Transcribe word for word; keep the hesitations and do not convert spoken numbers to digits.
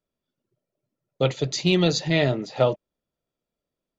But Fatima's hands held